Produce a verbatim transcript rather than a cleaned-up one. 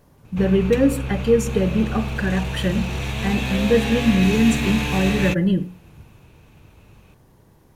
The rebels accused Deby of corruption and embezzling millions in oil revenue.